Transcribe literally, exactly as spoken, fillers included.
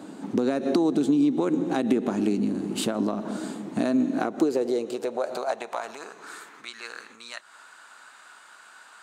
Beratur tu sendiri pun ada pahalanya, insya-Allah. Dan apa saja yang kita buat tu ada pahala bila niat